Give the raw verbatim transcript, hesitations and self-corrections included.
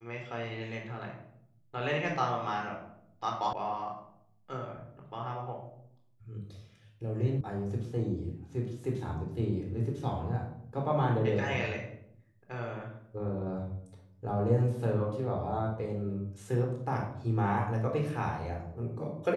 ไม่ค่อยได้เล่นเท่าไหร่เราเล่นแค่ตอนประมาณแบบตอนปปเออปห้าปหกอืมเราเล่นอายุสิบสี่สิบสิบสามสิบสี่หรือสิบสองนี่แหละก็ประมาณเดีใกยวๆกันเลยล้ๆกันเลยเออเออเราเล่นเซิร์ฟที่แบบว่าเป็นเซิร์ฟตักหิมะแล้วก็ไปขายอ่ะมันก็ก็